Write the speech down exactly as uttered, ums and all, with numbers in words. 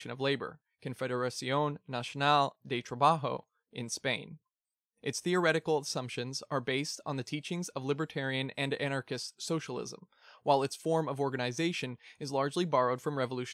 of Labor, Confederación Nacional de Trabajo, in Spain. Its theoretical assumptions are based on the teachings of libertarian and anarchist socialism, while its form of organization is largely borrowed from revolutionary